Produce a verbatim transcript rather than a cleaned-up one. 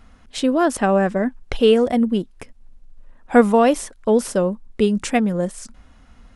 She was, however, pale and weak, her voice also being tremulous.